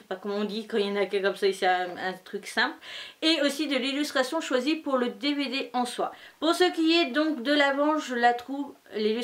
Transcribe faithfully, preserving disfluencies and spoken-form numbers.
sais pas comment on dit quand il y en a que comme ça, c'est un, un truc simple. Et aussi de l'illustration choisie pour le D V D en soi. Pour ce qui est donc de l'avant, je la trouve, l'illustration